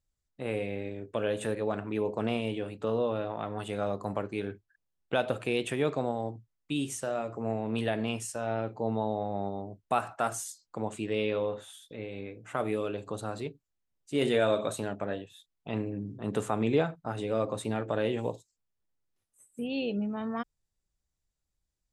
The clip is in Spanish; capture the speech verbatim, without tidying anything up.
Eh, por el hecho de que, bueno, vivo con ellos y todo, eh, hemos llegado a compartir platos que he hecho yo, como pizza, como milanesa, como pastas, como fideos, eh, ravioles, cosas así. Sí, he llegado a cocinar para ellos. ¿En, en tu familia has llegado a cocinar para ellos vos? Sí, mi mamá